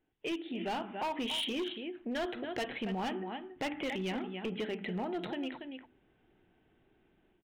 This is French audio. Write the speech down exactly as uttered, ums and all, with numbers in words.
et qui va enrichir notre patrimoine bactérien et directement notre micro.